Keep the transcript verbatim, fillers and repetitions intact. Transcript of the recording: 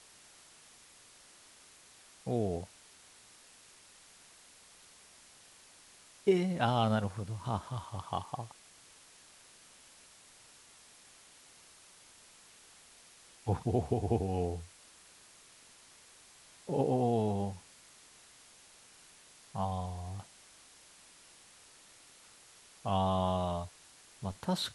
おお。えー、ああ、なるほど。ははははは。おお。おお。ああ。ああ。まあ確